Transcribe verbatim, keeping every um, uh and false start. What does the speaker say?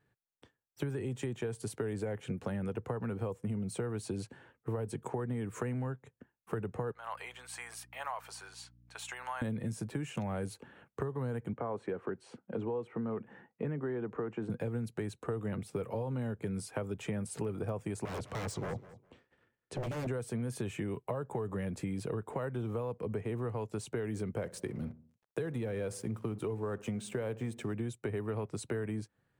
Through the H H S Disparities Action Plan, the Department of Health and Human Services provides a coordinated framework for departmental agencies and offices to streamline and institutionalize programmatic and policy efforts, as well as promote integrated approaches and evidence-based programs so that all Americans have the chance to live the healthiest lives possible. To begin addressing this issue, our core grantees are required to develop a behavioral health disparities impact statement. Their D I S includes overarching strategies to reduce behavioral health disparities